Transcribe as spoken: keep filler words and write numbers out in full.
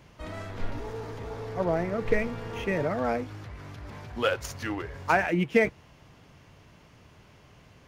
All right, okay. Shit, all right. Let's do it. I you can't